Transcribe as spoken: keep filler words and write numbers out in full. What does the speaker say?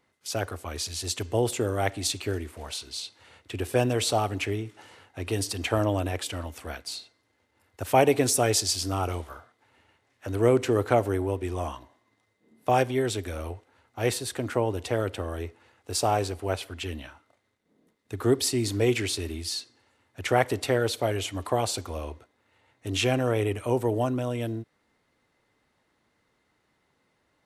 sacrifices is to bolster Iraqi security forces, to defend their sovereignty against internal and external threats. The fight against ISIS is not over, and the road to recovery will be long. Five years ago, ISIS controlled a territory the size of West Virginia. The group seized major cities, attracted terrorist fighters from across the globe, and generated over one million